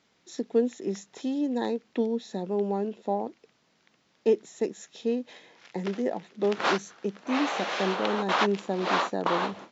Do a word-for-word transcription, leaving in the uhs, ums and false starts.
Sequence is T nine two seven one four eight six K and date of birth is eighteen September nineteen seventy seven